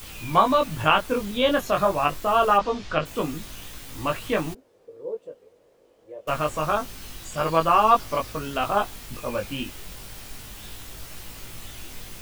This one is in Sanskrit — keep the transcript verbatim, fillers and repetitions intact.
मम भ्रातृव्येन सह वार्तालापं कर्तुं मह्यं रोचते, यतः सः सर्वदा प्रफुल्लः भवति।